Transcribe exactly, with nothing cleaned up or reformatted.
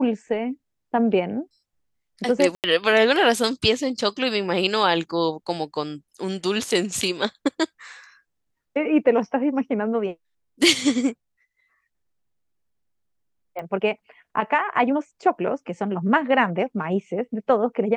dulce también. Entonces, Ok, por, por alguna razón pienso en choclo y me imagino algo como con un dulce encima. eh, y te lo estás imaginando bien, porque acá hay unos choclos que son los más grandes, maíces de todos, que les